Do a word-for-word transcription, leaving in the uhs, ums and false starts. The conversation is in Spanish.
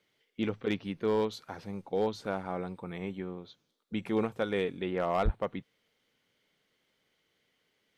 Y los periquitos hacen cosas, hablan con ellos. Vi que uno hasta le, le llevaba las papitas